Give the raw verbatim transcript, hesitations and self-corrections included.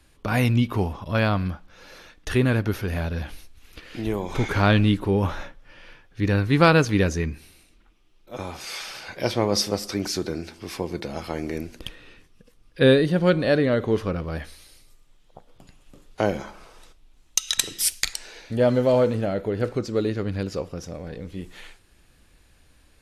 bei Nico, eurem Trainer der Büffelherde. Jo. Pokal Nico. Wieder, wie war das Wiedersehen? Uh, erstmal, was, was trinkst du denn, bevor wir da reingehen? Äh, ich habe heute einen Erdinger alkoholfrei dabei. Ah ja. Ja, mir war heute nicht der Alkohol. Ich habe kurz überlegt, ob ich ein helles aufreiße, aber irgendwie